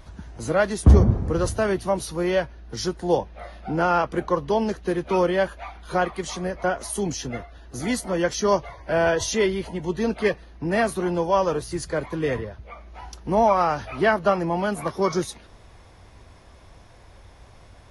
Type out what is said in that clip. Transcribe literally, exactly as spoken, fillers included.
з радістю предоставить вам своє житло на прикордонних територіях Харківщини та Сумщини. Звісно, якщо е, ще їхні будинки не зруйнувала російська артилерія. Ну а я в даний момент знаходжусь